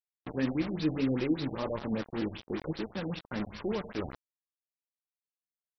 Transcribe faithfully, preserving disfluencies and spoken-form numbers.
Men wie Sie den lesen, gerade auch in Matthäus, das ist ja nicht ein Vorklang.